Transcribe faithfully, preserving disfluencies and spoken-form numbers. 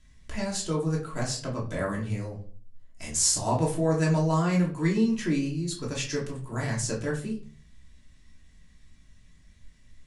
passed over the crest of a barren hill, and saw before them a line of green trees with a strip of grass at their feet.